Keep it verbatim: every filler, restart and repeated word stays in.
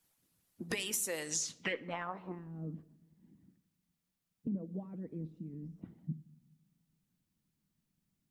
bases that now have, you know, water issues.